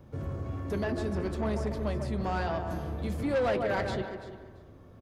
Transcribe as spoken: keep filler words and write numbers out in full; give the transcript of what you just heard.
dimensions of a twenty-six point two mile, you feel like you're actually